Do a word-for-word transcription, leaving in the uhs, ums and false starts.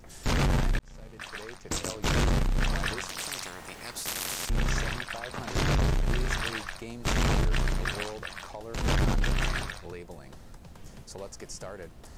Excited today to tell you that this printer, the F C seventy-five hundred, is a game changer in the world of color on-demand labeling. So let's get started.